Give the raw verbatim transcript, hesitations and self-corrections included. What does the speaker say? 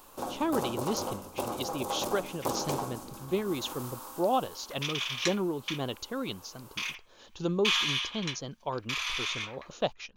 Charity in this connection is the expression of a sentiment that varies from the broadest and most general humanitarian sentiment to the most intense and ardent personal affection.